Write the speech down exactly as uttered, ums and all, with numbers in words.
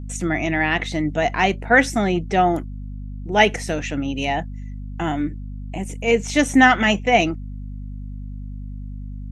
customer interaction. But I personally don't like social media. Um, it's it's just not my thing.